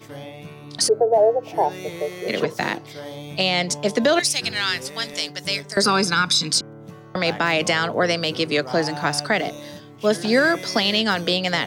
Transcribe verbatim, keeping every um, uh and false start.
So there's always a cost associated with that. And if the builder's taking it on, it's one thing, but they, there's always an option to, or may buy it down, or they may give you a closing cost credit. Well, if you're planning on being in that